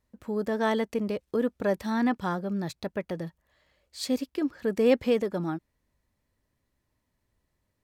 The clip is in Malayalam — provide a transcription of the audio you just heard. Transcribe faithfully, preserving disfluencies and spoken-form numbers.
ഭൂതകാലത്തിൻറെ ഒരു പ്രധാന ഭാഗം നഷ്ടപ്പെട്ടത് ശരിക്കും ഹൃദയഭേദകമാണ്.